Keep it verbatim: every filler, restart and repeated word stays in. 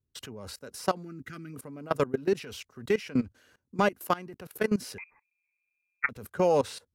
to us that someone coming from another religious tradition might find it offensive. But of course,